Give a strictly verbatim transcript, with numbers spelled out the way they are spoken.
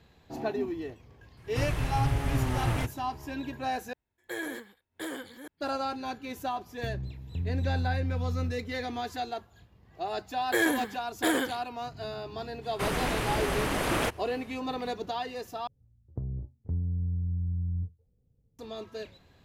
खड़ी हुई है। एक लाख बीस हजार के हिसाब से इनकी प्राइस है, सत्तर हजार नाक के हिसाब से है। इनका लाइन में वजन देखिएगा माशाल्लाह चार सवा चार साढ़े चार मन इनका वजन है लाइन में। और इनकी उम्र मैंने बताई है सात मानते